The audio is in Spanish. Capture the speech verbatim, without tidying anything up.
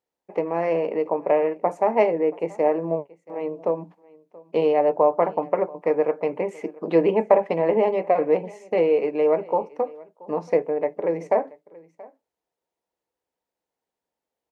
el tema de, de comprar el pasaje, de que sea el momento eh, adecuado para comprarlo, porque de repente si, yo dije para finales de año y tal vez se eleva el costo, no sé, tendría que revisar.